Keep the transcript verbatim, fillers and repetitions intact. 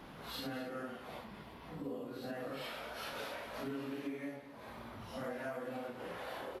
Sniper, love the sniper. Really good again. Right now we're done.